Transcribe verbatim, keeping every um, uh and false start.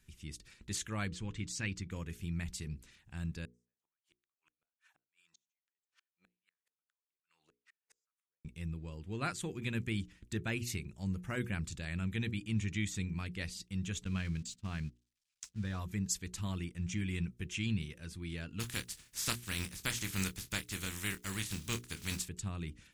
atheist, describes what he'd say to God if he met him, and uh, in the world. Well, that's what we're going to be debating on the programme today, and I'm going to be introducing my guests in just a moment's time. They are Vince Vitale and Julian Baggini, as we uh, look at suffering, especially from the perspective of a recent book that Vince Vitale